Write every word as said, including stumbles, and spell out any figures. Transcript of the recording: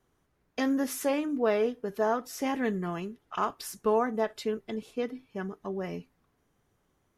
In the same way, without Saturn knowing, Ops bore Neptune and hid him away.